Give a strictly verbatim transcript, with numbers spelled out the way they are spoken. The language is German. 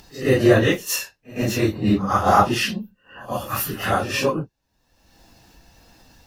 Der Dialekt enthält neben arabischen auch afrikanische und